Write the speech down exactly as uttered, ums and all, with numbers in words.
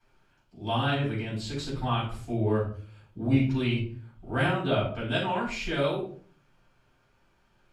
live again, six o'clock for Weekly Roundup. And then our show